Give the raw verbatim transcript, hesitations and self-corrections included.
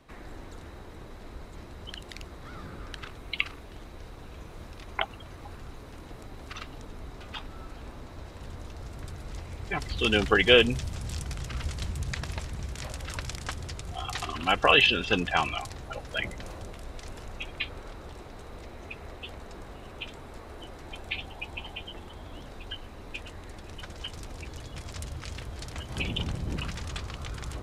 Yeah, I'm still doing pretty good. Um, I probably shouldn't sit in town though, I don't think.